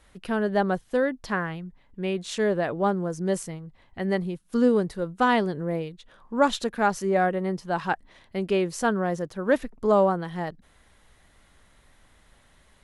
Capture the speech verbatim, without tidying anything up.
He counted them a third time, made sure that one was missing, and then he flew into a violent rage, rushed across the yard and into the hut, and gave Sunrise a terrific blow on the head.